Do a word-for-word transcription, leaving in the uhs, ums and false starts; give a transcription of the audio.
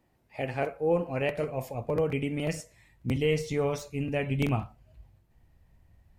had her own oracle of Apollo Didymeus Milesios in the Didyma.